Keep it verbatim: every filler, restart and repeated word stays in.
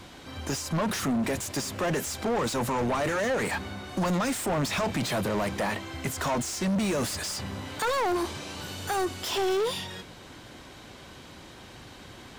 The smoke shroom gets to spread its spores over a wider area. When life forms help each other like that, it's called symbiosis. Oh, okay.